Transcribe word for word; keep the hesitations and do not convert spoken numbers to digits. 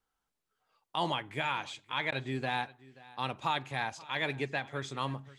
Oh my gosh, I got to do that on a podcast. I got to get that person on.